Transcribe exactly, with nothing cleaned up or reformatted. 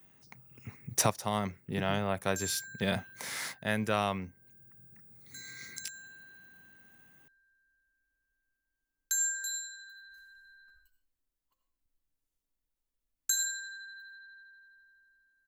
tough time, you know, like I just, yeah. And, um,